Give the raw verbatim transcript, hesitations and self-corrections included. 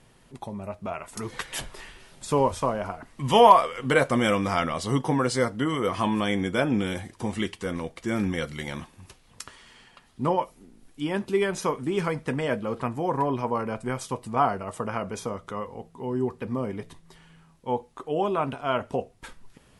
kommer att bära frukt. Så sa jag här. Vad, berätta mer om det här nu. Alltså, hur kommer det sig att du hamnar in i den konflikten och den medlingen? Nå, egentligen så, vi har inte medlat, utan vår roll har varit att vi har stått värdar för det här besöket och, och gjort det möjligt. Och Åland är pop.